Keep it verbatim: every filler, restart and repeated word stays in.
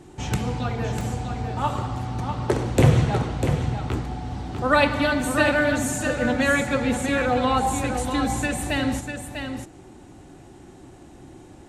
Should look like this. Up, up, down. All right, young setters, in America we see it a lot, six two systems.